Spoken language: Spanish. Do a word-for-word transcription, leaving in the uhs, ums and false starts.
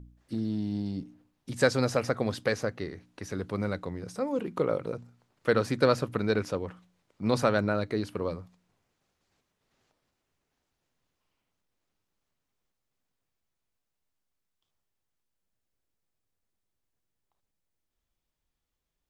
y, y se hace una salsa como espesa que, que se le pone en la comida. Está muy rico, la verdad. Pero sí te va a sorprender el sabor. No sabe a nada que hayas probado.